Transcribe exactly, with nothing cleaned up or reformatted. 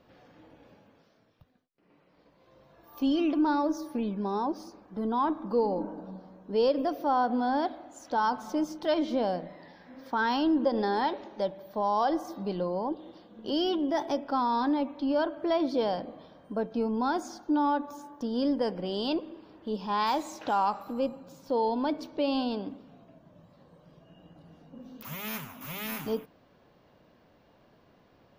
Field mouse, field mouse, do not go where the farmer stocks his treasure. Find the nut that falls below. Eat the acorn at your pleasure. But you must not steal the grain he has stalked with so much pain. Let